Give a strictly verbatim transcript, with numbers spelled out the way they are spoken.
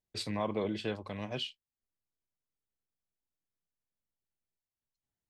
بس النهارده يقول لي شايفه كان وحش.